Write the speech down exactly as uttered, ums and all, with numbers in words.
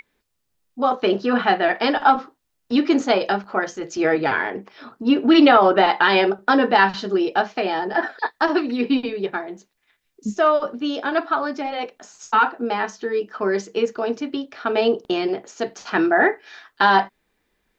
Well, thank you, Heather. And of you can say, of course, it's your yarn. You, we know that I am unabashedly a fan of U U yarns. So the Unapologetic Sock Mastery course is going to be coming in September. Uh,